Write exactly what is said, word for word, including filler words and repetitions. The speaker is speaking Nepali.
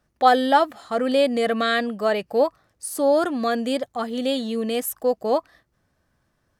पल्लवहरूले निर्माण गरेको सोर मन्दिर अहिले युनेस्कोको